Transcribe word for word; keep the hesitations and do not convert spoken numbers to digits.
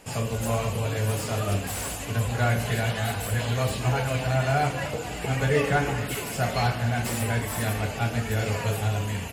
sallallahu alaihi wasallam. Mudah-mudahan kiranya oleh Allah Subhanahu wa taala memberikan syafaat nanti di hari kiamat. Amin ya rabbal alamin.